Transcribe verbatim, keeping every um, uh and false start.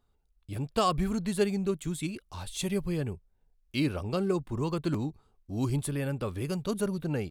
ఎంత అభివృద్ధి జరిగిందో చూసి ఆశ్చర్యపోయాను. ఈ రంగంలో పురోగతులు ఊహించలేనంత వేగంతో జరుగుతున్నాయి.